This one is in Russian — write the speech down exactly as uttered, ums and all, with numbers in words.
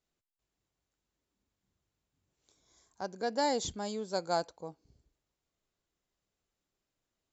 отгадаешь мою загадку